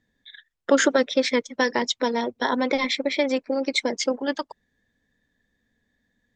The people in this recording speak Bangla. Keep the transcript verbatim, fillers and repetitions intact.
পশু পাখির সাথে বা গাছপালা বা আমাদের আশেপাশে যে কোনো কিছু আছে ওগুলো তো